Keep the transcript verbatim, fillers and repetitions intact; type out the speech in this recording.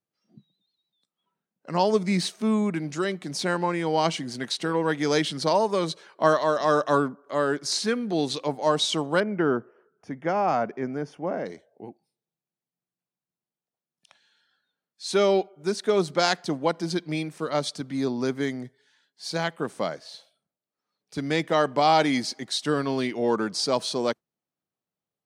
And all of these food and drink and ceremonial washings and external regulations, all of those are, are, are, are, are symbols of our surrender to God in this way. Whoa. So this goes back to what does it mean for us to be a living sacrifice? To make our bodies externally ordered, self-selected,